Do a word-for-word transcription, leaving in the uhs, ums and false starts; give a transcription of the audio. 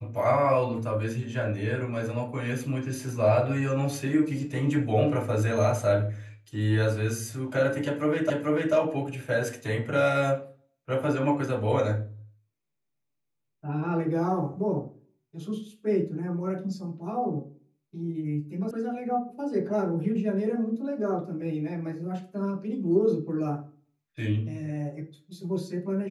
São Paulo, talvez Rio de Janeiro, mas eu não conheço muito esses lados e eu não sei o que que tem de bom para fazer lá, sabe? Que às vezes o cara tem que aproveitar, aproveitar o pouco de férias que tem para para fazer uma coisa boa, né? Ah, legal. Bom, eu sou suspeito, né? Eu moro aqui em São Paulo e tem bastante coisa legal para fazer. Claro, o Rio de Janeiro é muito legal também, né? Mas eu acho que tá perigoso por lá. Sim. É, se você planejar